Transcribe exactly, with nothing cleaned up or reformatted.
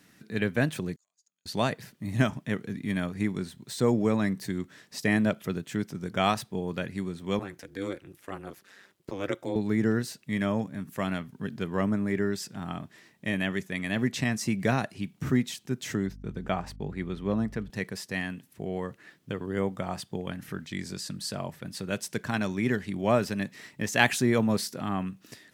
it eventually cost his life. You know, it, you know, he was so willing to stand up for the truth of the gospel that he was willing to do it in front of political leaders, you know, in front of the Roman leaders uh, and everything. And every chance he got, he preached the truth of the gospel. He was willing to take a stand for the real gospel and for Jesus himself. And so that's the kind of leader he was. And it, it's actually almost um,